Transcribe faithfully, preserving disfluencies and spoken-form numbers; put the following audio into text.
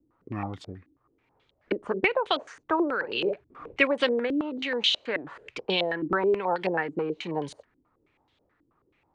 Morality. It's a bit of a story. There was a major shift in brain organization and